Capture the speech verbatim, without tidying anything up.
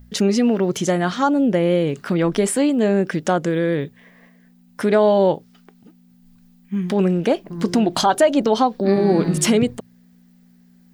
중심으로 디자인을 하는데 그럼 여기에 쓰이는 글자들을 그려 보는 게 음. 보통 뭐 과제기도 하고 음. 재밌다.